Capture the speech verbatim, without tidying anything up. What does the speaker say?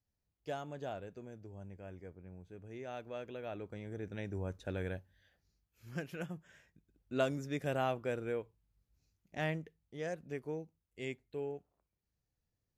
क्या मजा आ रहा है तुम्हें धुआं निकाल के अपने मुंह से? भाई आग वाग लगा लो कहीं, अगर इतना ही धुआं अच्छा लग रहा है। मतलब लंग्स भी खराब कर रहे हो। एंड यार देखो, एक तो